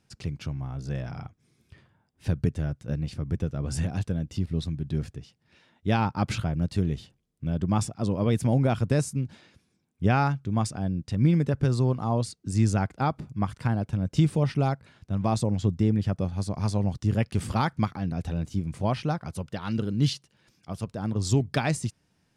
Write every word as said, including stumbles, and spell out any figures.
Das klingt schon mal sehr verbittert, äh, nicht verbittert, aber sehr alternativlos und bedürftig. Ja, abschreiben, natürlich. Ne, du machst, also, aber jetzt mal ungeachtet dessen, ja, du machst einen Termin mit der Person aus, sie sagt ab, macht keinen Alternativvorschlag, dann warst du auch noch so dämlich, hast du auch noch direkt gefragt, mach einen alternativen Vorschlag, als ob der andere nicht, als ob der andere so geistig